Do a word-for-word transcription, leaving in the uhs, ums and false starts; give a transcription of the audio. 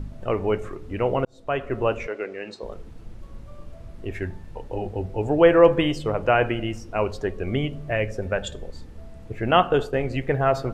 Now avoid fruit. You don't want to spike your blood sugar and your insulin. If you're overweight or obese or have diabetes, I would stick to meat, eggs, and vegetables. If you're not those things, you can have some